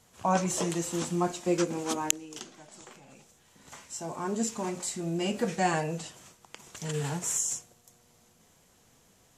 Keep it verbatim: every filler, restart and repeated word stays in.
Obviously, this is much bigger than what I need, but that's okay. So I'm just going to make a bend in this.